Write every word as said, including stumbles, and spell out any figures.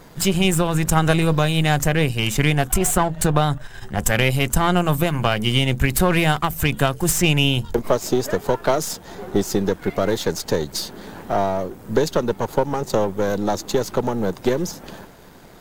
Mechi hizo zitaandaliwa baina ya tarehe ishirini na tisa Oktoba na tarehe tano Novemba jijini Pretoria, Afrika Kusini. Emphasis, the focus is in the preparation stage. Uh, based on the performance of uh, last year's Commonwealth Games,